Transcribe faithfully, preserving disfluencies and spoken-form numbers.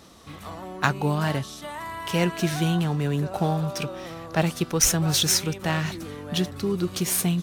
Agora, quero que venha ao meu encontro para que possamos desfrutar de tudo o que sempre